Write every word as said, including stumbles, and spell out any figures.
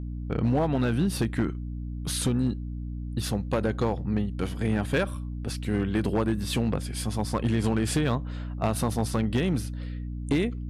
Euh, moi, mon avis, c'est que Sony, ils sont pas d'accord, mais ils peuvent rien faire, parce que les droits d'édition, bah, c'est cinq cent cinq, ils les ont laissés, hein, à cinq cent cinq Games, et